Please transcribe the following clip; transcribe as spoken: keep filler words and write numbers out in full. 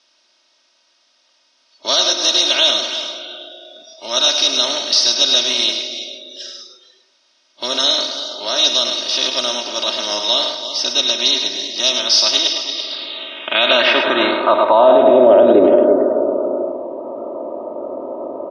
وهذا الدليل عام، ولكنه استدل به هنا، وأيضا شيخنا مقبل رحمه الله استدل به في الجامع الصحيح على شكر الطالب لمعلمه.